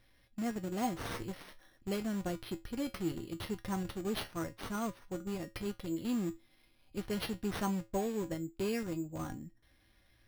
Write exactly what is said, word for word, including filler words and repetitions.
Nevertheless, if led on by cupidity, it should come to wish for itself what we are taking in, if there should be some bold and daring one.